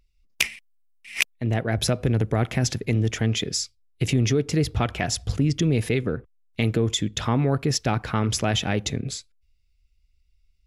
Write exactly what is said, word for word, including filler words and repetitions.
And that wraps up another broadcast of In the Trenches. If you enjoyed today's podcast, please do me a favor and go to tomworkus.com slash iTunes.